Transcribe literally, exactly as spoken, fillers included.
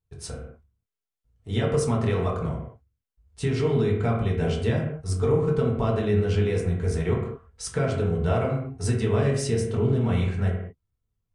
Я посмотрел в окно. Тяжелые капли дождя с грохотом падали на железный козырек, с каждым ударом задевая все струны моих ног.